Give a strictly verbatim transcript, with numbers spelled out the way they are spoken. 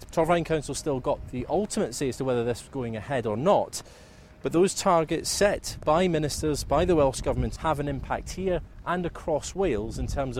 Torfaen Council still got the ultimate say as to whether this was going ahead or not, but those targets set by ministers, by the Welsh Government, have an impact here and across Wales in terms of